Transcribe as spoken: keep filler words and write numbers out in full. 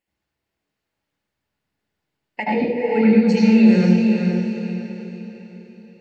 Aquele olho de leão.